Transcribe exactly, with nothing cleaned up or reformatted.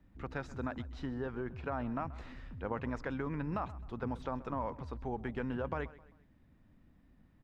protesterna i Kiev och Ukraina. Det har varit en ganska lugn natt och demonstranterna har passat på att bygga nya barrikader